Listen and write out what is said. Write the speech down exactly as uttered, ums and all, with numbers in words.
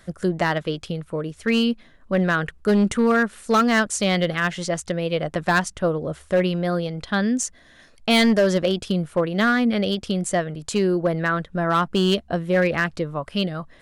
include that of eighteen forty-three, when Mount Guntur flung out sand and ashes estimated at the vast total of thirty million tons, and those of eighteen forty-nine and eighteen seventy-two, when Mount Merapi, a very active volcano,